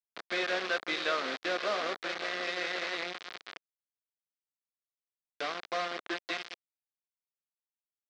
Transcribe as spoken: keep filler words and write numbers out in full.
मेरा नबी लाजवाब है। दामाद